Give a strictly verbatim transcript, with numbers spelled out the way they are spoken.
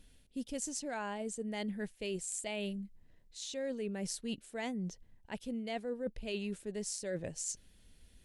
He kisses her eyes and then her face, saying, "Surely, my sweet friend, I can never repay you for this service."